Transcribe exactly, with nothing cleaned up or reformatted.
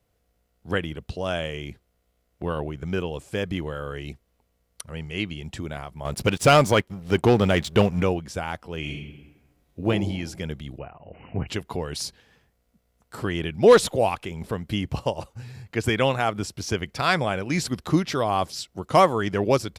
ready to play. Where are we? The middle of February. I mean, maybe in two and a half months. But it sounds like the Golden Knights don't know exactly when he is going to be well, which, of course, created more squawking from people because they don't have the specific timeline. At least with Kucherov's recovery, there was a